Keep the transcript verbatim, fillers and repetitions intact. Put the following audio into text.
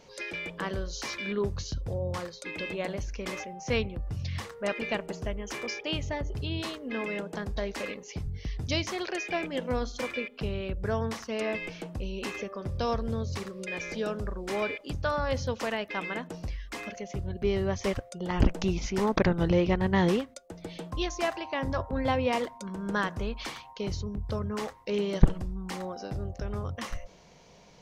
a los looks o a los tutoriales que les enseño. Voy a aplicar pestañas postizas y no veo tanta diferencia. Yo hice el resto de mi rostro, apliqué bronzer, eh, hice contornos, iluminación, rubor y todo eso fuera de cámara, porque si no el video iba a ser larguísimo, pero no le digan a nadie. Y estoy aplicando un labial mate, que es un tono hermoso, es un tono